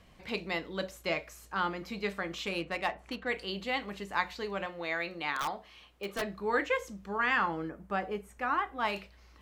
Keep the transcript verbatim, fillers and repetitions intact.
pigment lipsticks um, in two different shades. I got Secret Agent, which is actually what I'm wearing now. It's a gorgeous brown, but it's got like